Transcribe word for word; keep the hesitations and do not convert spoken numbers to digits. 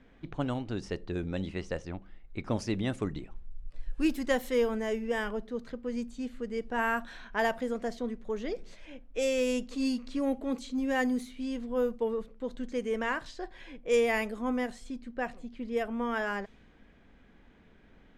Prenante cette manifestation, et quand c'est bien, il faut le dire. Oui, tout à fait. On a eu un retour très positif au départ à la présentation du projet et qui, qui ont continué à nous suivre pour, pour toutes les démarches. Et un grand merci tout particulièrement à